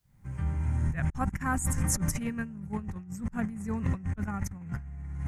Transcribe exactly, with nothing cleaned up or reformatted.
Der Podcast zu Themen rund um Supervision und Beratung.